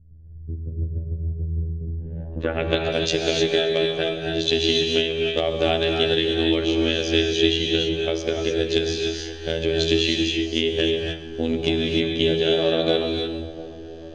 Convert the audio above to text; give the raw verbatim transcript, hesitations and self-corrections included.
जहाँ तक अच्छे कार्य का बात है, इस स्टेशन में प्रावधान है कि हर एक दो वर्ष में ऐसे स्टेशन खास करके एच एस जो स्टेशन ये है उनकी रिव्यू किया जाए और अगर